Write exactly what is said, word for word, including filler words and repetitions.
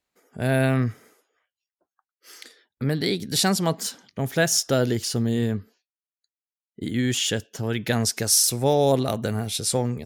Uh, men det, det känns som att de flesta liksom i, i U tjugoett har varit ganska svala den här säsongen.